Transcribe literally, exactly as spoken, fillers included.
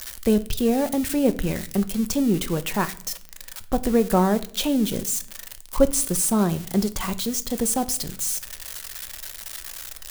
They appear and reappear and continue to attract, but the regard changes, quits the sign and attaches to the substance.